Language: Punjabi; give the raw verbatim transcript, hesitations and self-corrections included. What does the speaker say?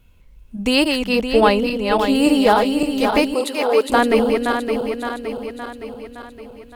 ਦੇਖ ਕੇ ਪੁਆਇੰਟ ਨੇ ਖੀਰਿਆ ਕਿਤੇ ਕੁਝ ਹੋਤਾ ਨਹੀਂ।